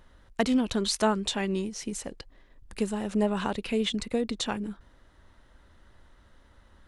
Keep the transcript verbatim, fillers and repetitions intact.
"I do not understand Chinese," he said, "because I have never had occasion to go to China."